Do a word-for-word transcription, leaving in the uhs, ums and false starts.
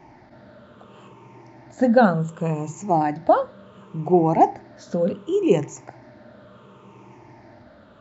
Цыганская свадьба, город Соль-Илецк.